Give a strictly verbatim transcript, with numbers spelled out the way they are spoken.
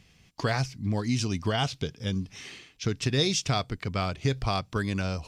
grasp more easily grasp it. And so today's topic about hip hop bringing a